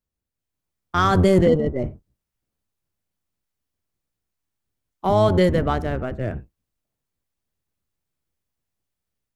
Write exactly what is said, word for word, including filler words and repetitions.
아, 네네네네. 어, 네네, 맞아요, 맞아요.